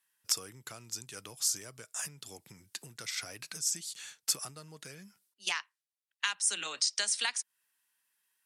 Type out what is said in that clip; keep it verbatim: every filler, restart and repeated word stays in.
erzeugen kann, sind ja doch sehr beeindruckend. Unterscheidet es sich zu anderen Modellen? Ja, absolut. Das Flachs